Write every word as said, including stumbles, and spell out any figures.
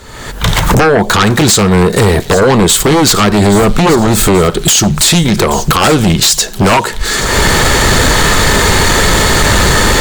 hvor krænkelserne af borgernes frihedsrettigheder bliver udført subtilt og gradvist nok.